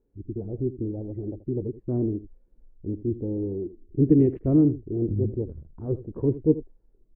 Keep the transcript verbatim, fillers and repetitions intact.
Und die Ausnutzung wäre wahrscheinlich viel weg sein. Und, und sie ist da hinter mir gestanden. Wir haben es wirklich ausgekostet.